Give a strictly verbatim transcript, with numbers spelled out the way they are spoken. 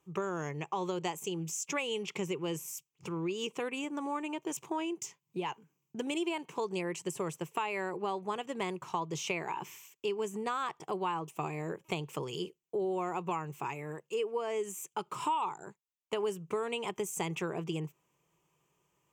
burn, although that seemed strange because it was three thirty in the morning at this point. Yeah. The minivan pulled nearer to the source of the fire while one of the men called the sheriff. It was not a wildfire, thankfully, or a barn fire. It was a car that was burning at the center of the